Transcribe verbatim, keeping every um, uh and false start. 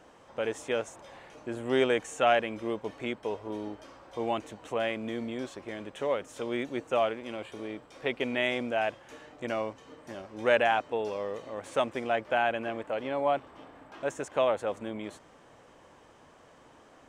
but it's just this really exciting group of people who who want to play new music here in Detroit. So we, we thought, you know, should we pick a name that, you know, you know, Red Apple or, or something like that, and then we thought, you know what, let's just call ourselves New Music.